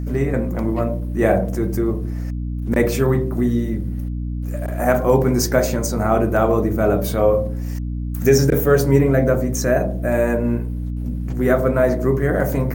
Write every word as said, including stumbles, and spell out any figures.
and, and we want yeah to to make sure we we have open discussions on how the DAO will develop. So this is the first meeting, like David said, and we have a nice group here. I think